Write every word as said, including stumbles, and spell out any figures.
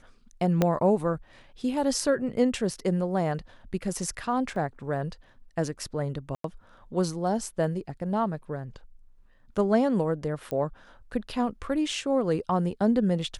And moreover, he had a certain interest in the land because his contract rent, as explained above, was less than the economic rent. The landlord, therefore, could count pretty surely on the undiminished